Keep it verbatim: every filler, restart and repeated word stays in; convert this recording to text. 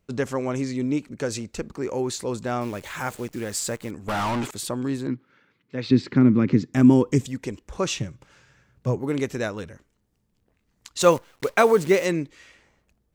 a different one. He's unique because he typically always slows down like halfway through that second round for some reason. That's just kind of like his M O if you can push him. But we're going to get to that later. So with Edwards getting